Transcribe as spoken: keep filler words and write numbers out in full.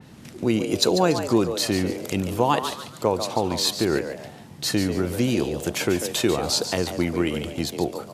We, it's always good to invite God's Holy Spirit to reveal the truth to us as we read his book.